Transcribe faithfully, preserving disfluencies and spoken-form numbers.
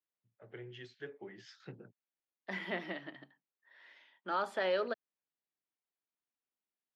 Aprendi isso depois. Nossa, eu